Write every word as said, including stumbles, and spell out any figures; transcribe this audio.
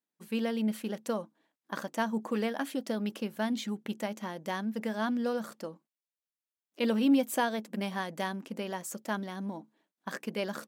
הובילה לנפילתו, אך עתה הוא כולל אף יותר מכיוון שהוא פיתה את האדם וגרם לו לחטוא. אלוהים יצר את בני האדם כדי לעשותם לעמו, אך כדי לחטוא